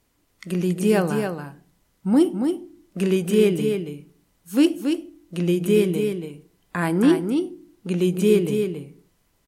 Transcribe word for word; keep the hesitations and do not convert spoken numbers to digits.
глядела. Мы, мы глядели. Вы, вы глядели. Они, они глядели.